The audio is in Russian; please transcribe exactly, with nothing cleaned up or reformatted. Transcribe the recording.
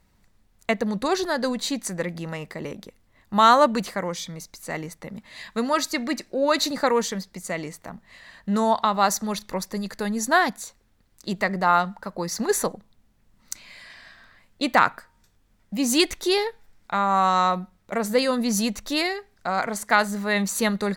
Этому тоже надо учиться, дорогие мои коллеги. Мало быть хорошими специалистами. Вы можете быть очень хорошим специалистом, но о вас может просто никто не знать. И тогда какой смысл? Итак, визитки, раздаем визитки, рассказываем всем только